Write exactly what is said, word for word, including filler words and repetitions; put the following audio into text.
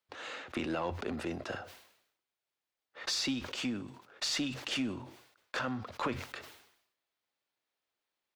wie Laub im Winter. C Q, C Q, come quick.